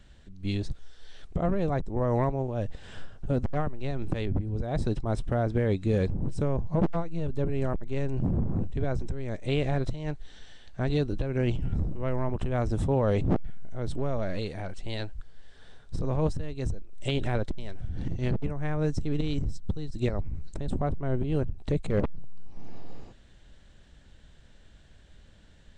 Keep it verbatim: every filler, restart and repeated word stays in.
views. But I really like the Royal Rumble, but uh, the Armageddon pay-per-view was actually, to my surprise, very good. So overall, I give W W E Armageddon two thousand three an eight out of ten. I give the W W E Royal Rumble two thousand four as well an eight out of ten. So the whole set gets an eight out of ten. And if you don't have those D V Ds, please get them. Thanks for watching my review and take care.